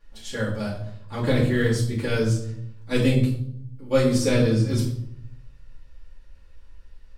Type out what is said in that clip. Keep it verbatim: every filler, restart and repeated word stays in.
to share, but I'm kind of curious because I think what you said is, is